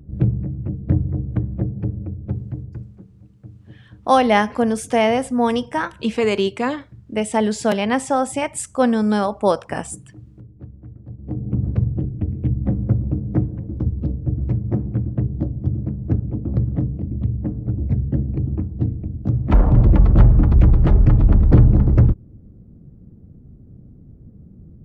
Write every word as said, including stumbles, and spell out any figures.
Hola, con ustedes Mónica y Federica de Salusol and Associates con un nuevo podcast.